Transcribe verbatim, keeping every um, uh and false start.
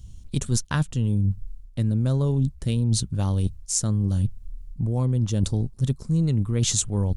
It was afternoon, and the mellow Thames Valley sunlight, warm and gentle, lit a clean and gracious world.